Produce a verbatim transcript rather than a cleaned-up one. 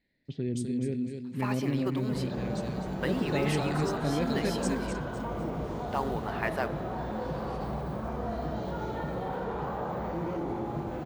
发现了一个东西，本以为是一颗新的星星。当我们还在